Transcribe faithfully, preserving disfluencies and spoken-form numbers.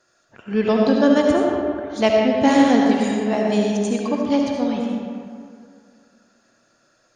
Le lendemain matin, la plupart des feux avaient été complètement éteints.